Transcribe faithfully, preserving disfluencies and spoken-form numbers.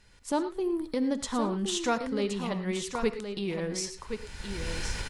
Something in the tone struck Lady Henry's quick ears.